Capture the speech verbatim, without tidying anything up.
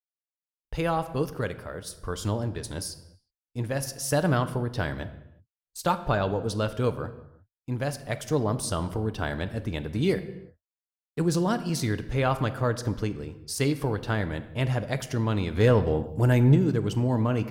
Pay off both credit cards, personal and business. Invest set amount for retirement. Stockpile what was left over. Invest extra lump sum for retirement at the end of the year. It was a lot easier to pay off my cards completely, save for retirement, and have extra money available when I knew there was more money